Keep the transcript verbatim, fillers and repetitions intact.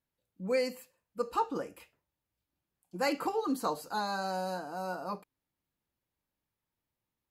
with the public. They call themselves, uh, uh,